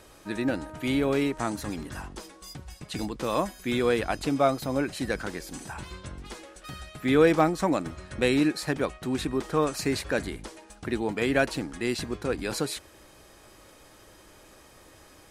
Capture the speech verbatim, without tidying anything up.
드리는 브이오에이 방송입니다. 지금부터 브이오에이 아침 방송을 시작하겠습니다. 브이오에이 방송은 매일 새벽 두 시부터 세 시까지, 그리고 매일 아침 네 시부터 여섯 시